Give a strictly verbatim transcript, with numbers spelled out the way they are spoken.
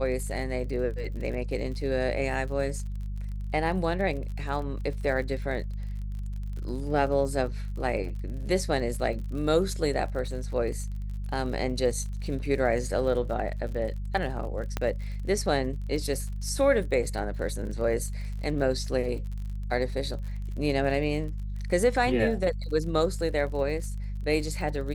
voice and they do it, they make it into a AI voice. And I'm wondering how, if there are different levels of, like, this one is like mostly that person's voice, um, and just computerized a little bit, a bit. I don't know how it works, but this one is just sort of based on the person's voice and mostly artificial. You know what I mean? Because if I yeah. knew that it was mostly their voice, they just had to